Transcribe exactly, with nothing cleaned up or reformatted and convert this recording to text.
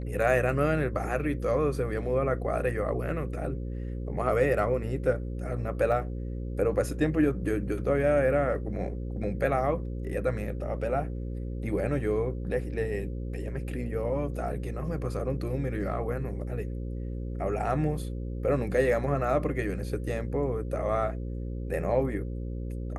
Era, era nueva en el barrio y todo, se había mudado a la cuadra. Y yo, ah, bueno, tal. Vamos a ver, era bonita, tal, una pelada. Pero para ese tiempo yo, yo, yo todavía era como, como un pelado. Y ella también estaba pelada. Y bueno, yo, le, le- ella me escribió, tal, que no, me pasaron tu número. Y yo, ah, bueno, vale. Hablamos, pero nunca llegamos a nada porque yo en ese tiempo estaba de novio.